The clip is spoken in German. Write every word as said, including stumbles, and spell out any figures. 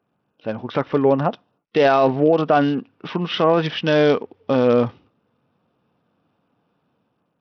seinen Rucksack verloren hat. Der wurde dann schon relativ schnell äh,